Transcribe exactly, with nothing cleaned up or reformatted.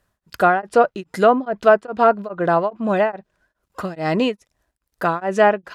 काळाचो इतलो म्हत्वाचो भाग वगडावप म्हळ्यार खऱ्यांनीच काळजार